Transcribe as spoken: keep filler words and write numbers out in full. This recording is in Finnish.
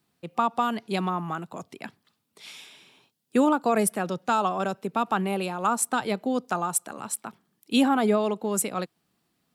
papan ja mamman kotia. Juhlakoristeltu talo odotti papan neljää lasta ja kuutta lastenlasta. Ihana joulukuusi oli